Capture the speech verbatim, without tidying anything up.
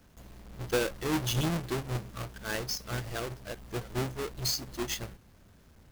The Eugene Doohan Archives are held at the Hoover Institution.